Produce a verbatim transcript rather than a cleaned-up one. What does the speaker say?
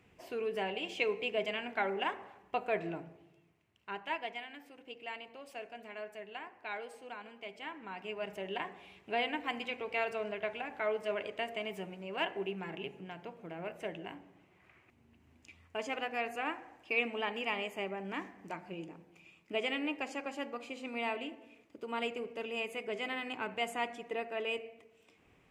सुरू झाली. शेवटी गजानन काळूला पकडलं. आता गजानन सूर फेकला आणि तो सरकन झाडावर चढला. काळू सूर आणून त्याच्या मागे वर चढला. गजानन फांदीच्या टोक्यावर जाऊन लटकला. काळू जवळ येताच त्याने जमिनीवर उडी मारली. पुन्हा तो खोडावर चढला. अशा प्रकारचा खेळ मुलांनी राणेसाहेबांना दाखविला. गजाननने कशा कशात बक्षिसे मिळवली तर तुम्हाला इथे उत्तर लिहायचे. गजाननाने अभ्यासात, चित्रकलेत,